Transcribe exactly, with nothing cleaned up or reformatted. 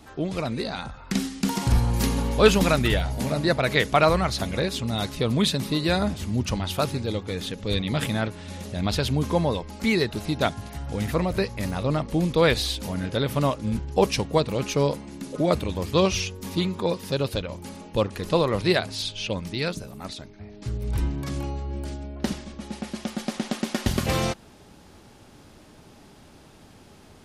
un gran día. Hoy es un gran día. ¿Un gran día para qué? Para donar sangre. Es una acción muy sencilla, es mucho más fácil de lo que se pueden imaginar y además es muy cómodo. Pide tu cita o infórmate en adona punto es o en el teléfono ocho cuatro ocho, cuatro dos dos, cinco cero cero, porque todos los días son días de donar sangre.